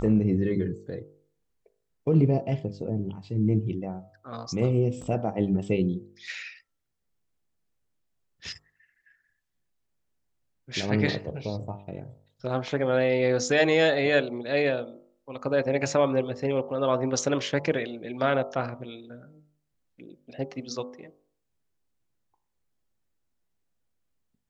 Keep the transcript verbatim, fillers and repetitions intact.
send his regards باين. قول لي بقى آخر سؤال عشان ننهي اللعبة. اه ما استنى. هي السبع المثاني؟ مش لو أنا فاكر مش نطقتها صح يعني. صراحة مش فاكر انا ايه، بس يعني هي هي من الآية ولقد آتيناك سبعة من المثاني والقرآن العظيم، بس انا مش فاكر ال- المعنى بتاعها في ال- في الحتة دي بالظبط يعني.